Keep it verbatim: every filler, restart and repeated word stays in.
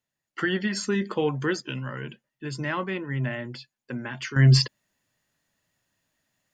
Previously called Brisbane Road, it has now been renamed the Matchroom Station.